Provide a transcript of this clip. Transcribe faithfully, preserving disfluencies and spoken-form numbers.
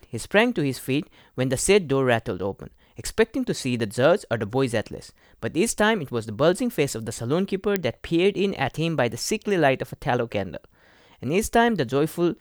He sprang to his feet when the said door rattled open, expecting to see the judge or the boys Atlas, but this time it was the bulging face of the saloon keeper that peered in at him by the sickly light of a tallow candle. And each time the joyful